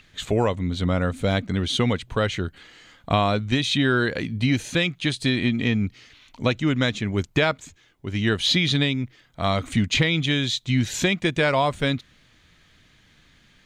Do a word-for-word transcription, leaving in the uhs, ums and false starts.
Four of them, as a matter of fact, and there was so much pressure. Uh, this year, do you think just in, in, like you had mentioned, with depth, with a year of seasoning, uh, a few changes, do you think that that offense